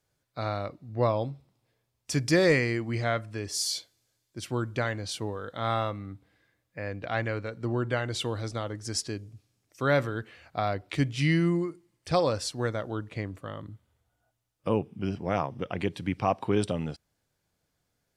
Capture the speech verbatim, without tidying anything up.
Uh, well, today we have this this word dinosaur, um, and I know that the word dinosaur has not existed forever. Uh, could you tell us where that word came from? Oh, wow. I get to be pop quizzed on this.